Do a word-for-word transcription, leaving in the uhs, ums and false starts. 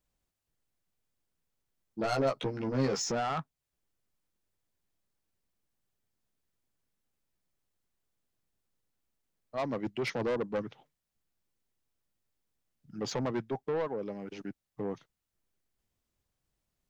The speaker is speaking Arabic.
لا لا، تمنمية الساعة. اه، ما بيدوش مضارب برضه. بس هما بيدوك كور ولا ما مش بيدوك كور؟